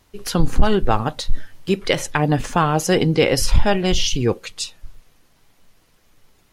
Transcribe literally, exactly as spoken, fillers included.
Zum Vollbart gibt es eine Phase, in der es höllisch juckt.